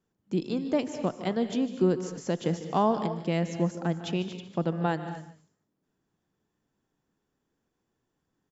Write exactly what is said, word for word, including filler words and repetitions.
The index for energy goods such as oil and gas was unchanged for the month.